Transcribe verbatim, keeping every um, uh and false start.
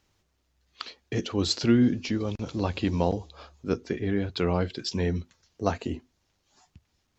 It was through Dewan Laki Mul that the area derived its name, Laki.